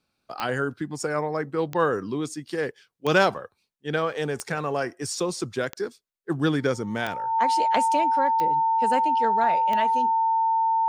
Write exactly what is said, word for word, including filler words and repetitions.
I heard people say, I don't like Bill Burr, Louis C K, whatever, you know, and it's kind of like, it's so subjective. It really doesn't matter. Actually, I stand corrected because I think you're right. And I think